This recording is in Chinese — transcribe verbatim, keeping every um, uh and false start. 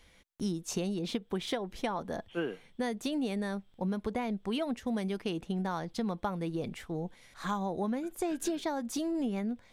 以前也是不售票的。是。那今年呢，我们不但不用出门就可以听到这么棒的演出。好，我们在介绍今年